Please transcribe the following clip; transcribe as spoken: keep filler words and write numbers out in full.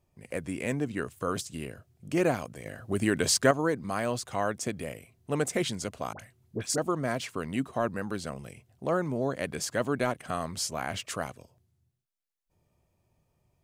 At the end of your first year, get out there with your Discover It Miles card today. Limitations apply. Discover match for new card members only. Learn more at discover dot com slash travel.